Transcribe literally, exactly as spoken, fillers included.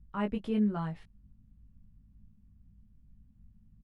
I begin life.